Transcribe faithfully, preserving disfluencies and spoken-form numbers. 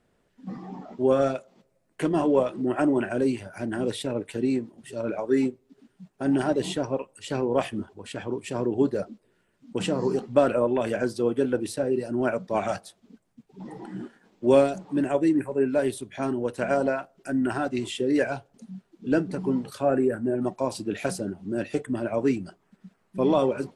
وكما هو معنون عليه عن هذا الشهر الكريم والشهر العظيم أن هذا الشهر شهر رحمة وشهر شهر هدى وشهر إقبال على الله عز وجل بسائر أنواع الطاعات. ومن عظيم فضل الله سبحانه وتعالى أن هذه الشريعة لم تكن خالية من المقاصد الحسنة ومن الحكمة العظيمة، فالله